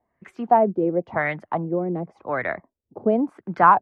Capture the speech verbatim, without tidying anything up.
sixty-five day returns on your next order. Quince dot